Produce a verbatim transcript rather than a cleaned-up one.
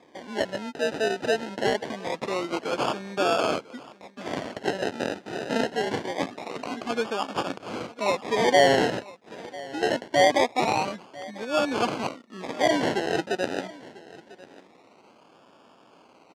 你们就是最近在听我做这个新的呃他就是朗声，我觉得说的话，如果你很认识这个人。